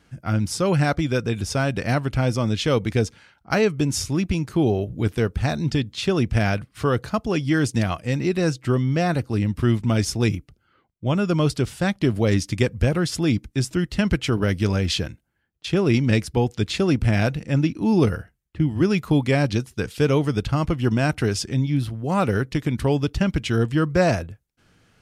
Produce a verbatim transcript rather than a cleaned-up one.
I'm so happy that they decided to advertise on the show because I have been sleeping cool with their patented Chili Pad for a couple of years now, and it has dramatically improved my sleep. One of the most effective ways to get better sleep is through temperature regulation. Chili makes both the Chili Pad and the Ooler, two really cool gadgets that fit over the top of your mattress and use water to control the temperature of your bed.